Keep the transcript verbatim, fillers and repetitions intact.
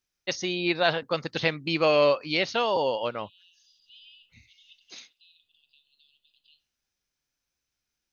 ir a conciertos en vivo y eso o, o no?